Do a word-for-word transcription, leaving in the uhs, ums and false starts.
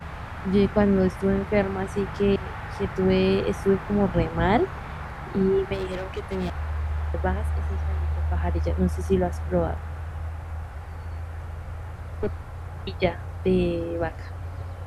Yo cuando estuve enferma, así que, que tuve, estuve como re mal y me dijeron que tenía bajas ese sueño con pajarilla. No sé si lo has probado. Y ya, de vaca.